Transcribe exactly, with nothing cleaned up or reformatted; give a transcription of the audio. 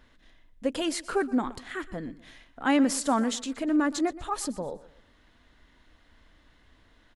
The case could not happen. I am astonished you can imagine it possible.